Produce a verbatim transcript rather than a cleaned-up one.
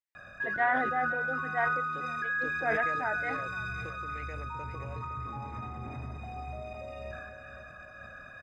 हजार हजार दो दो हजार के प्रोडक्ट्स आते हैं। तो तुम्हें क्या लगता है तुम्हारी